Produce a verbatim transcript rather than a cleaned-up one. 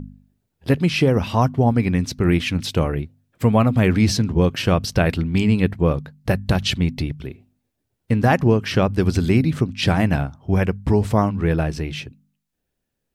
Let me share a heartwarming and inspirational story from one of my recent workshops titled Meaning at Work that touched me deeply. In that workshop, there was a lady from China who had a profound realization.